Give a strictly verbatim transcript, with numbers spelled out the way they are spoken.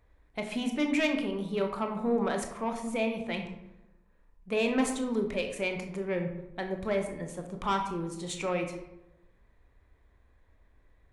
If he's been drinking, he'll come home as cross as anything." Then Mister Lupex entered the room, and the pleasantness of the party was destroyed.